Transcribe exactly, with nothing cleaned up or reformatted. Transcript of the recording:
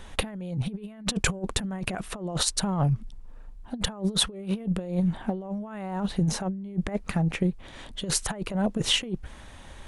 came in, he began to talk to make up for lost time, and told us where he had been, a long way out in some new back country, just taken up with sheep.